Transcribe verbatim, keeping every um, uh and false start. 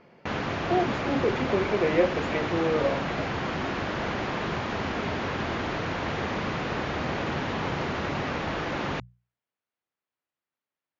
Oh, school got actually told you that you have to schedule around twelve.